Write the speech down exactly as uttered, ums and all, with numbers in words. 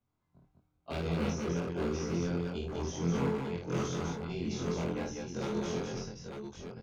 Además de la poesía, incursionó en prosa e hizo varias traducciones.